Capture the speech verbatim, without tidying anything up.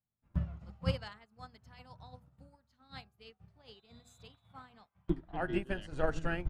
La Cueva has won the title all four times they've played in the state final. Our defense is our strength.